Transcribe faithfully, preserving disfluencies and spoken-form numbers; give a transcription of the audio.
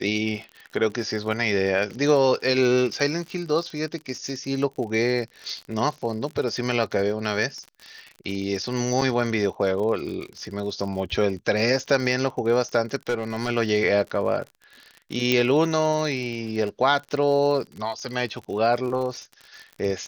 Sí, creo que sí es buena idea. Digo, el Silent Hill dos, fíjate que sí, sí lo jugué, no a fondo, pero sí me lo acabé una vez. Y es un muy buen videojuego, el- sí me gustó mucho. El tres también lo jugué bastante, pero no me lo llegué a acabar. Y el uno y el cuatro no se me ha hecho jugarlos.